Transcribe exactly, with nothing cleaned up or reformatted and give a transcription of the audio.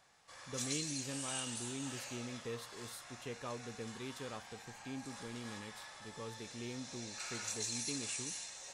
The main reason why I'm doing this gaming test is to check out the temperature after fifteen to twenty minutes, because they claim to fix the heating issue.